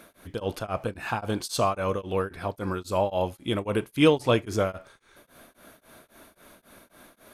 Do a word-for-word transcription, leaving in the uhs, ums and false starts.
built up and haven't sought out a lawyer to help them resolve, you know, what it feels like is a